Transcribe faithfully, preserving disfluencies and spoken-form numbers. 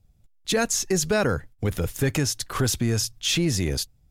Jets is better with the thickest, crispiest, cheesiest,